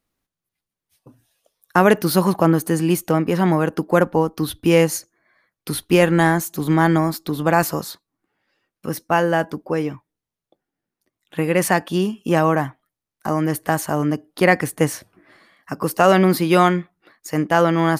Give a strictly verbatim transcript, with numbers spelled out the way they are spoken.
Abre tus ojos cuando estés listo, empieza a mover tu cuerpo, tus pies, tus piernas, tus manos, tus brazos, tu espalda, tu cuello. Regresa aquí y ahora, a donde estás, a donde quiera que estés. Acostado en un sillón, sentado en una